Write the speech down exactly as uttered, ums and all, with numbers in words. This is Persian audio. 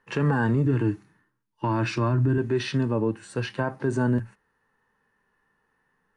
چه معنی داره خواهر شوهر بره بشینه و با دوستاش گپ بزنه؟